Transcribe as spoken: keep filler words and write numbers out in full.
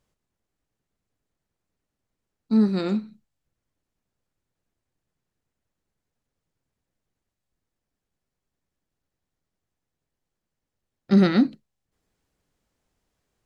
อือหืออือหือ